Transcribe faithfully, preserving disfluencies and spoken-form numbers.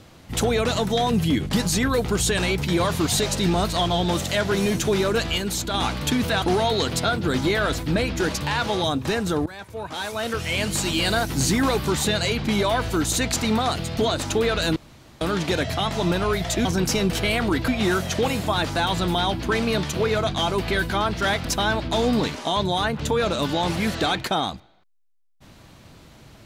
Toyota of Longview. Get zero percent A P R for sixty months on almost every new Toyota in stock. two thousand Corolla, Tundra, Yaris, Matrix, Avalon, Venza, RAV four, Highlander, and Sienna. zero percent A P R for sixty months. Plus, Toyota and owners get a complimentary two thousand ten Camry two-year, twenty-five thousand mile premium Toyota Auto Care contract, time only. Online, toyota of longview dot com.